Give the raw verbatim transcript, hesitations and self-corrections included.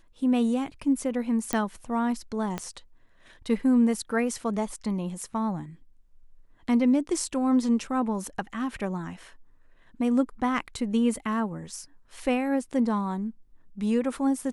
he may yet consider himself thrice blessed, to whom this graceful destiny has fallen, and amid the storms and troubles of afterlife, may look back to these hours, fair as the dawn, beautiful as the